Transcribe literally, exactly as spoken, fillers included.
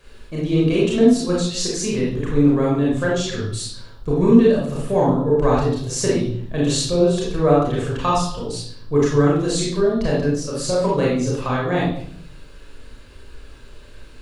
In the engagements which succeeded between the Roman and French troops, the wounded of the former were brought into the city and disposed throughout the different hospitals, which were under the superintendence of several ladies of high rank.